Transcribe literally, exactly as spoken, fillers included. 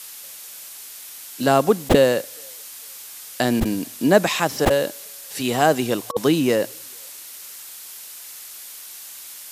لا بد أن نبحث في هذه القضية